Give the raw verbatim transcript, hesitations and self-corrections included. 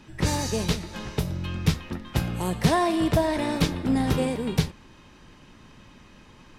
赤いバラを投げる